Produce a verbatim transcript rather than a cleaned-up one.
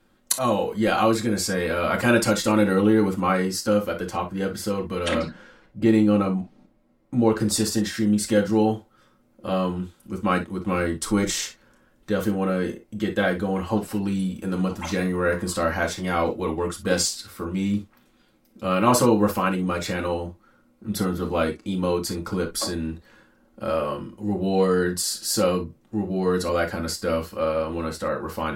Oh, yeah, I was going to say, uh, I kind of touched on it earlier with my stuff at the top of the episode, but uh, getting on a more consistent streaming schedule um, with my with my Twitch, definitely want to get that going. Hopefully in the month of January, I can start hashing out what works best for me. Uh, and also refining my channel in terms of like emotes and clips and um, rewards, sub rewards, all that kind of stuff. Uh, I want to start refining